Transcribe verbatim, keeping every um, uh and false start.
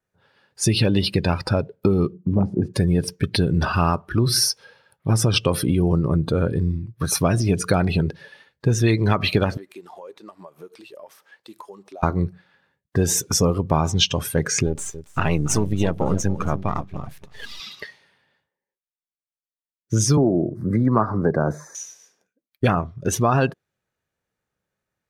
sicherlich gedacht hat, äh, was ist denn jetzt bitte ein H plus Wasserstoffion und äh, in, das weiß ich jetzt gar nicht. Und deswegen habe ich gedacht, wir gehen heute nochmal wirklich auf die Grundlagen des Säurebasenstoffwechsels ein, so wie er bei uns im Körper abläuft. So, wie machen wir das? Ja, es war halt